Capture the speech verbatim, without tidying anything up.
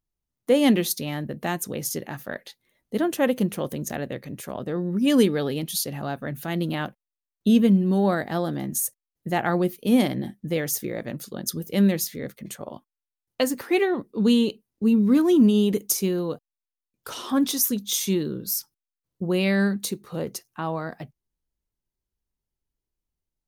They understand that that's wasted effort. They don't try to control things out of their control. They're really, really interested, however, in finding out even more elements that are within their sphere of influence, within their sphere of control. As a creator, we we really need to consciously choose where to put our attention.